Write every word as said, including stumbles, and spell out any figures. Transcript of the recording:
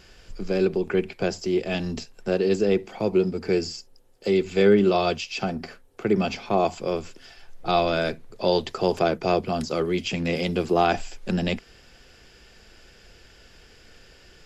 available grid capacity, and that is a problem because a very large chunk, pretty much half of our old coal-fired power plants are reaching their end of life in the next